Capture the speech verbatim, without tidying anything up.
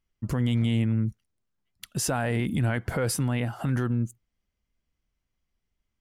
bringing in, say, you know, personally one hundred